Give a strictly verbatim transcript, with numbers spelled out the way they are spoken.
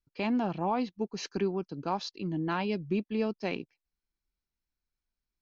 Bekende reisboekeskriuwer te gast yn de nije biblioteek.